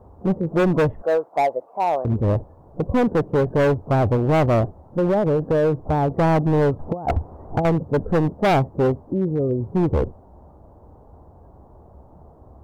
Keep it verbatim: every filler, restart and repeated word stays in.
Missus Wimbush goes by the calendar. The temperature goes by the weather. The weather goes by God knows what. And the princess is easily heated.